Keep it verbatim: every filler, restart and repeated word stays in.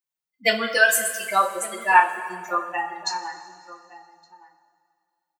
De multe ori se stricau peste garduri dintr-o gradă în cealaltă.